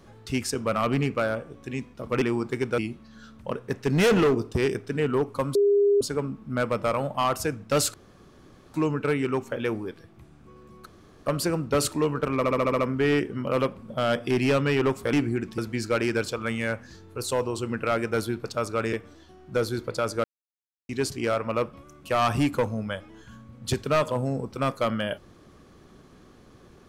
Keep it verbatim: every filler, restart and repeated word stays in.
ठीक से बना भी नहीं पाया, इतनी तगड़े लोग थे कि और इतने लोग थे, इतने लोग कम से कम मैं बता रहा हूँ आठ से दस किलोमीटर ये लोग फैले हुए थे, कम से कम दस किलोमीटर लंबे मतलब एरिया में ये लोग फैली भीड़ थी। दस बीस गाड़ी इधर चल रही हैं, फिर सौ दो सौ मीटर आगे दस बीस पचास गाड़ी दस बीस पचास गाड़ी सीरियसली यार मतलब क्या ही कहूँ मैं, जितना कहूँ उतना कम है।